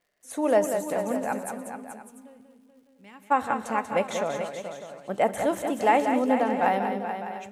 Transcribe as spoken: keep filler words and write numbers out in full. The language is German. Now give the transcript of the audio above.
zulässt, dass der Hund am mehrfach am Tag wegscheucht. Und er trifft die gleichen Hunde dann beim